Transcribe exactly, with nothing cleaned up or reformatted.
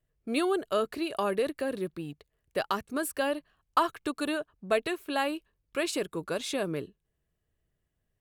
میٚون أخری آرڈر کر رِپیٖٹ تہٕ اتھ مَنٛز کر اکھ ٹُکرٕ بَٹرفلاے پرٛیٖشر کُکر شٲمِل۔